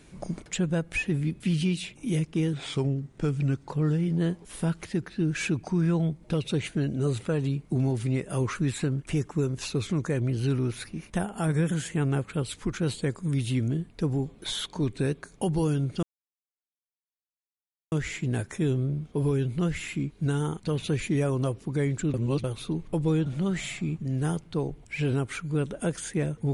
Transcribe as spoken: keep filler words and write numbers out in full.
Trzeba przewidzieć, jakie są pewne kolejne fakty, które szykują to, cośmy nazwali umownie Auschwitzem, piekłem w stosunkach międzyludzkich. Ta agresja na przykład współczesna, jak widzimy, to był skutek obojętności na Krym, obojętności na to, co się działo na pograniczu Donbasu, obojętności na to, że na przykład akcja